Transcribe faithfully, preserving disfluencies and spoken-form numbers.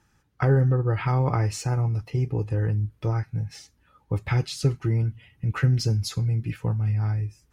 I remember how I sat on the table there in blackness, with patches of green and crimson swimming before my eyes.